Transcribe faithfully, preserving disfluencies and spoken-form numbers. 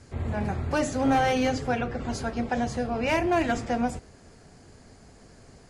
No, no, pues uno de ellos fue lo que pasó aquí en Palacio de Gobierno y los temas